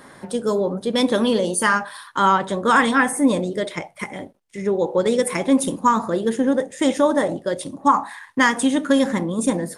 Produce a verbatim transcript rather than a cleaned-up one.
这个我们这边整理了一下，呃，整个二零二四年的一个财财。就是我国的一个财政情况和一个税收的税收的一个情况，那其实可以很明显的